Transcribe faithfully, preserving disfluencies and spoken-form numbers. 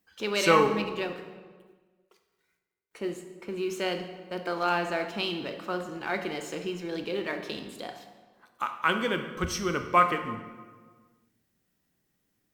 Okay, wait, so, I have to make a joke. Because because you said that the law is arcane, but Quel's an arcanist, so he's really good at arcane stuff. I, I'm going to put you in a bucket and